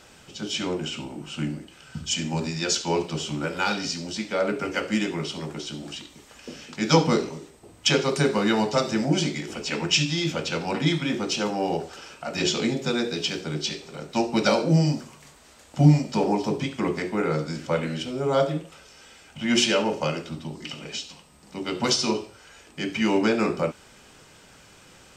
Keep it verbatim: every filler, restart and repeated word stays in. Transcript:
Associazioni su, sui, sui modi di ascolto, sull'analisi musicale per capire quali sono queste musiche. E dopo un certo tempo abbiamo tante musiche, facciamo C D, facciamo libri, facciamo adesso internet, eccetera, eccetera. Dunque da un punto molto piccolo, che è quello di fare l'emissione radio, riusciamo a fare tutto il resto. Dunque questo è più o meno il